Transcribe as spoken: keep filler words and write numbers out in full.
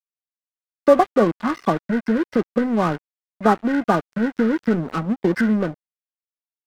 Tôi bắt đầu thoát khỏi thế giới thực bên ngoài và đi vào thế giới hình ảnh của riêng mình.